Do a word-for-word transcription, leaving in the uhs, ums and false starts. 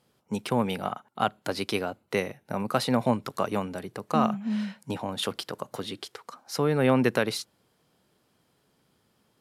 に興味があった時期があって、だから昔の本とか読んだりとか、うんうん、日本書紀とか古事記とかそういうの読んでたりし